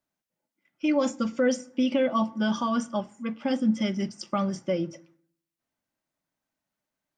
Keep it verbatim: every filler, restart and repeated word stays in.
He was the first Speaker of the House of Representatives from the state.